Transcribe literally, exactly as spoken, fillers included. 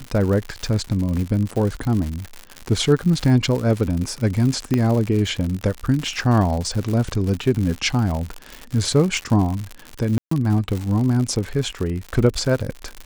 direct testimony been forthcoming, the circumstantial evidence against the allegation that Prince Charles had left a legitimate child is so strong that no amount of romance of history could upset it.